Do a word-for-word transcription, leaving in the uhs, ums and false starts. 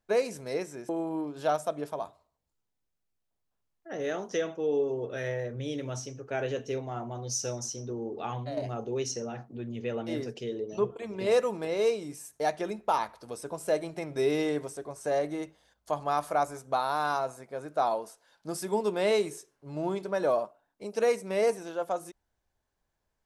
três meses, eu já sabia falar. É, é um tempo é, mínimo, assim, para o cara já ter uma, uma noção, assim, do A um, É, A dois, sei lá, do nivelamento isso. aquele, né? No Enfim. primeiro mês é aquele impacto. Você consegue entender, você consegue formar frases básicas e tal. No segundo mês, muito melhor. Em três meses eu já fazia